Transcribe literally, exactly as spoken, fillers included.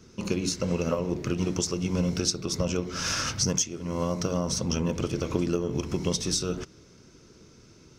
který se tam odehrál od první do poslední minuty, se to snažil znepříjemňovat a samozřejmě proti takovýhle urputnosti se